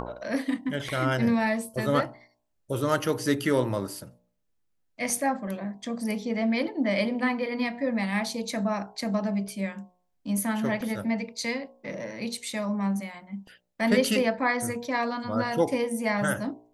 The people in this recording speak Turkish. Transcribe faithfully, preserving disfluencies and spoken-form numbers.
Ya şahane. O üniversitede. zaman o zaman çok zeki olmalısın. Estağfurullah. Çok zeki demeyelim de elimden geleni yapıyorum yani her şey çaba çabada bitiyor. İnsan Çok hareket güzel. etmedikçe e, hiçbir şey olmaz yani. Ben de işte Peki yapay zeka var alanında çok tez he, yazdım.